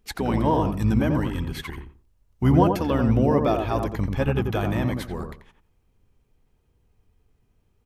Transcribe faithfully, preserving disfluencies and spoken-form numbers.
What's going on in the memory industry? We want to learn more about how the competitive dynamics work